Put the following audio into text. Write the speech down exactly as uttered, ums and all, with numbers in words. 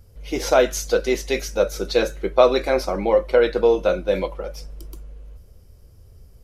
He cites statistics that suggest Republicans are more charitable than Democrats.